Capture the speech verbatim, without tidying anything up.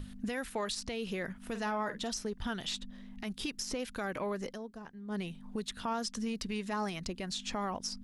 Therefore stay here, for thou art justly punished, and keep safeguard over the ill-gotten money, which caused thee to be valiant against Charles.